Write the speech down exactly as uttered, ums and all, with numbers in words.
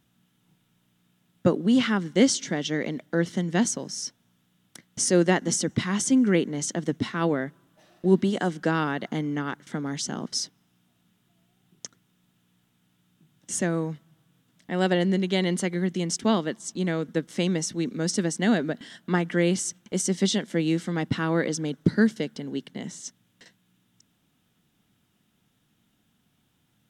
But we have this treasure in earthen vessels, so that the surpassing greatness of the power will be of God and not from ourselves. So I love it. And then again in Second Corinthians twelve, it's, you know, the famous, we most of us know it, but my grace is sufficient for you, for my power is made perfect in weakness.